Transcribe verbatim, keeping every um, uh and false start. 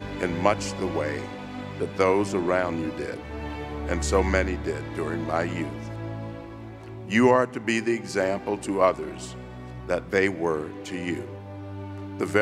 in much the way that those around you did, and so many did during my youth. You are to be the example to others that they were to you. The